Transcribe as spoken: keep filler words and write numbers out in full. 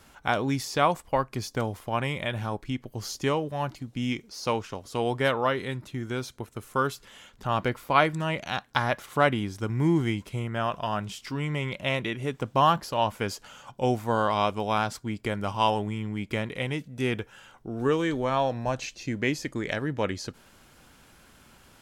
at least South Park is still funny and how people still want to be social. So we'll get right into this with the first topic. Five Nights at Freddy's, the movie, came out on streaming and it hit the box office over uh, the last weekend, the Halloween weekend, and it did really well, much to basically everybody's surprise.